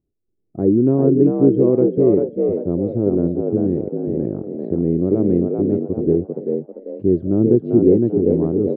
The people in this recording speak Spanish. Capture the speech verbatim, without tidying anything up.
Hay una banda incluso ahora que estábamos hablando que me, que me- se me vino a la mente y me acordé que es una banda chilena que se llama Los